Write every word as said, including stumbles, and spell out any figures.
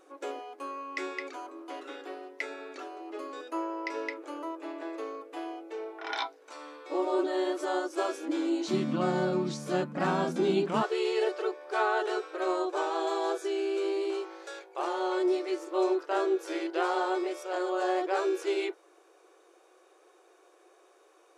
Poloné zas zazní židle, už se prázdný klavír trubka doprovází. Páni vyzvou k tanci, dámy s elegancí.